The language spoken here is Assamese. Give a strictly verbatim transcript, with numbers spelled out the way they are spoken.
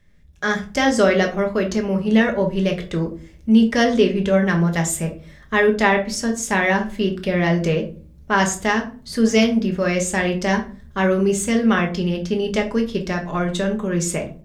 আঠটা জয়লাভৰ সৈতে মহিলাৰ অভিলেখটো নিকল ডেভিডৰ নামত আছে আৰু তাৰ পিছত ছাৰাহ ফিটগেৰাল্ডে পাঁচটা, চুজেন ডিভয়ে চাৰিটা আৰু মিচেল মাৰ্টিনে তিনিটাকৈ খিতাপ অৰ্জন কৰিছে।